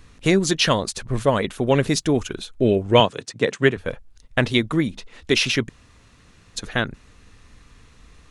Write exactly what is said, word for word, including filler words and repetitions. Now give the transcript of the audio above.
Here was a chance to provide for one of his daughters, or rather to get rid of her, and he agreed that she should be of hand.